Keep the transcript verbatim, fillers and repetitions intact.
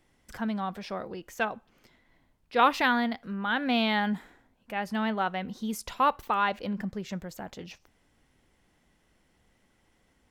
coming on for short week. So Josh Allen, my man, you guys know I love him. He's top five in completion percentage.